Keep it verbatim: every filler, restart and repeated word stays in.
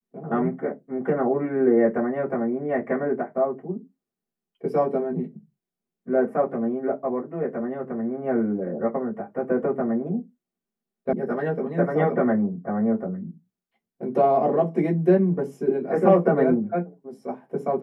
انا تمام. ممكن ممكن اقول يا تمانية وتمانين يا كامل اللي تحتها على طول. تسعة وتمانين. لا تسعة وتمانين لا برضو، يا تمانية وتمانين يا الرقم اللي تحتها تلاتة وتمانين. لا، يا تمانية وتمانين يا تسعة وتمانين. تمانية وتمانين تمانية وتمانين. انت قربت جدا بس للاسف تسعة وتمانين. اجابتك مش صح. تسعة وتمانين.